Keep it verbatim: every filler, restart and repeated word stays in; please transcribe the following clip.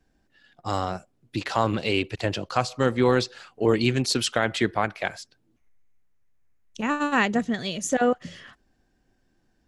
uh, become a potential customer of yours or even subscribe to your podcast? Yeah, definitely. So